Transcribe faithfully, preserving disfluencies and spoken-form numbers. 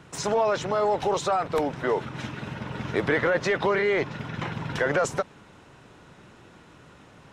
Сволочь моего курсанта упек. И прекрати курить, когда...